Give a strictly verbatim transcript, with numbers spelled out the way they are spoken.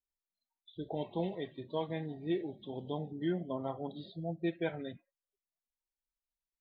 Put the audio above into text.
Ce canton était organisé autour d'Anglure dans l'arrondissement d'Épernay.